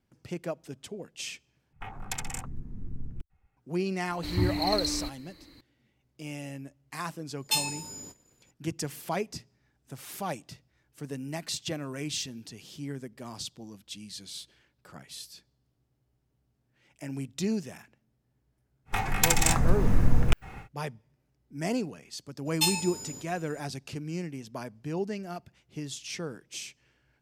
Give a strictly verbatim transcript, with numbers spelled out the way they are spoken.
pick up the torch. We now hear our assignment in Athens, Oconee, get to fight the fight for the next generation to hear the gospel of Jesus Christ. And we do that, that earlier, by many ways, but the way we do it together as a community is by building up his church